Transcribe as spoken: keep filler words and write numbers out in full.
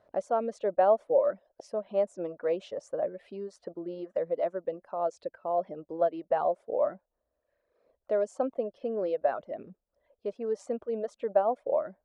I saw Mister Balfour, so handsome and gracious that I refused to believe there had ever been cause to call him Bloody Balfour. There was something kingly about him, yet he was simply Mister Balfour,